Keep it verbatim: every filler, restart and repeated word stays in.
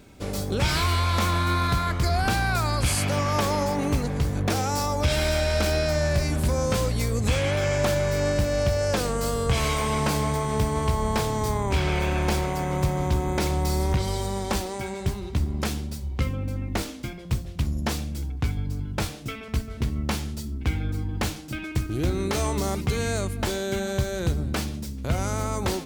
And on my deathbed, I will